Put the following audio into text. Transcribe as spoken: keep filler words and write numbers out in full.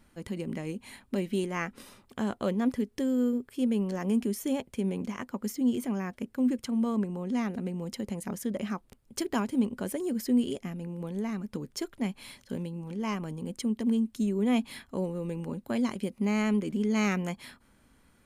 ở thời điểm đấy. Bởi vì là uh, ở năm thứ tư khi mình là nghiên cứu sinh ấy, thì mình đã có cái suy nghĩ rằng là cái công việc trong mơ mình muốn làm là mình muốn trở thành giáo sư đại học. Trước đó thì mình có rất nhiều cái suy nghĩ, à mình muốn làm ở tổ chức này, rồi mình muốn làm ở những cái trung tâm nghiên cứu này, rồi mình muốn quay lại Việt Nam để đi làm này.